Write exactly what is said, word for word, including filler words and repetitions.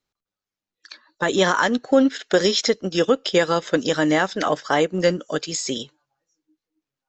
Bei ihrer Ankunft berichteten die Rückkehrer von ihrer nervenaufreibenden Odyssee.